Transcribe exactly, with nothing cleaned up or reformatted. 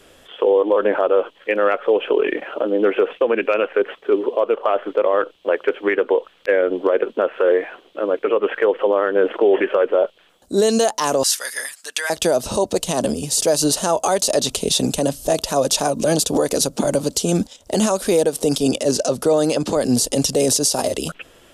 or learning how to interact socially. I mean, there's just so many benefits to other classes that aren't like just read a book and write an essay. And like there's other skills to learn in school besides that. Linda Adelsberger, the director of Hope Academy, stresses how arts education can affect how a child learns to work as a part of a team and how creative thinking is of growing importance in today's society.